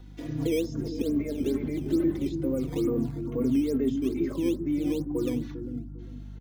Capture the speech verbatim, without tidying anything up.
Fue descendiente directo de Cristóbal Colón por vía de su hijo Diego Colón.